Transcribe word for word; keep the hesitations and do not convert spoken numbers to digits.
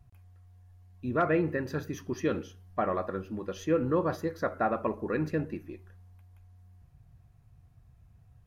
Hi va haver intenses discussions, però la transmutació no va ser acceptada pel corrent científic.